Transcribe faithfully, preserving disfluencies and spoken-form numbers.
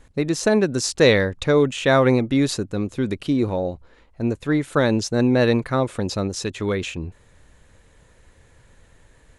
They descended the stair, Toad shouting abuse at them through the keyhole, and the three friends then met in conference on the situation.